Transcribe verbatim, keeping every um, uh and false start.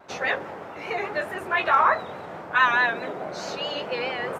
Shrimp. This is my dog. Um, she is